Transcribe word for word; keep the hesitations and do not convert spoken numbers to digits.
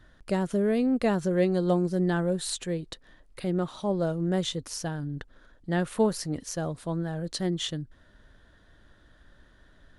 Gathering, gathering along the narrow street came a hollow, measured sound, now forcing itself on their attention.